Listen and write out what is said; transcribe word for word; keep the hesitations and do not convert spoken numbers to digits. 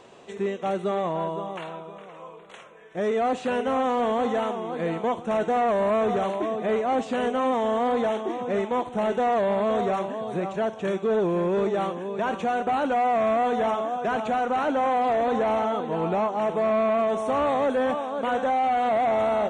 تی قضا ای آشنایم ای مقتدایم ای آشنایم ای مقتدایم ذکرت که گویم در کربلایم در کربلایم مولا ابا صالح مدد